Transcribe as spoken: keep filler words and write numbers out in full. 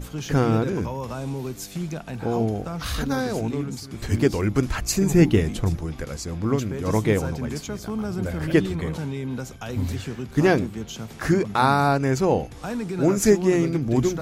프리카는 어, 하나의 언어를 되게 넓은 닫힌 세계처럼 보일 때가 있어요. 물론 여러 개의 언어가 있습니다. 네, 그게 두 개요. 음. 그냥 그 안에서 온 세계에 있는 모든